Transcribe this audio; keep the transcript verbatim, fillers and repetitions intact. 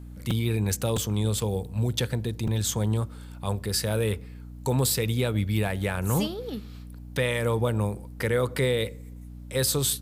en Estados Unidos, o mucha gente tiene el sueño, aunque sea de cómo sería vivir allá, ¿no? Sí. Pero bueno, creo que esos